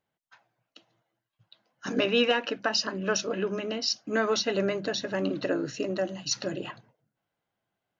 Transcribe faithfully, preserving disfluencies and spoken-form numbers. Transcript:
A medida que pasan los volúmenes, nuevos elementos se van introduciendo en la historia.